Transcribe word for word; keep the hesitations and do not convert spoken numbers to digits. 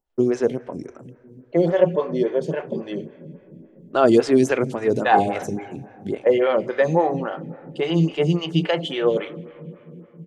¿Qué hubiese respondido también? ¿Qué hubiese respondido? ¿Qué hubiese respondido? No, yo sí hubiese respondido también ese bien, bien. Ey, bueno, te tengo una. ¿Qué, qué significa Chidori?